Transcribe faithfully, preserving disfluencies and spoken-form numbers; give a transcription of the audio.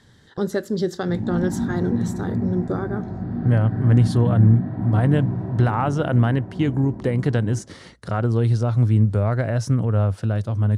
und setze mich jetzt bei McDonald's rein und esse da irgendeinen Burger. Ja, wenn ich so an meine Blase, an meine Peer Group denke, dann ist gerade solche Sachen wie ein Burger essen oder vielleicht auch mal eine